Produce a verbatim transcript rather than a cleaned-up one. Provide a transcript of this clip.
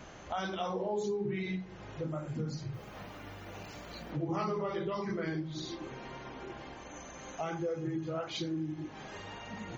And I will also read the manifesto. We'll hand over the documents and there'll be interaction